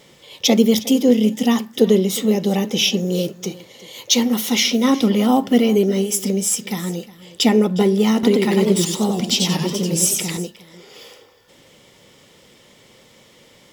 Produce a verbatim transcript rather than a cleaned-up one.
Ci ha divertito il ritratto delle sue adorate scimmiette, ci hanno affascinato le opere dei maestri messicani, ci hanno abbagliato i caleidoscopici abiti messicani.